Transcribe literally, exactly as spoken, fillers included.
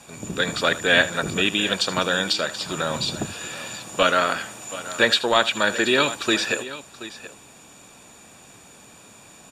things like that, and maybe even some other insects, who knows. But uh, thanks for watching my video. Please hit.